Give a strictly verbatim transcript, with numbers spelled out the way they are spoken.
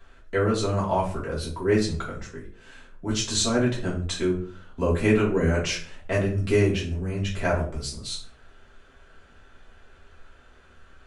Arizona offered as a grazing country, which decided him to locate a ranch and engage in the range cattle business.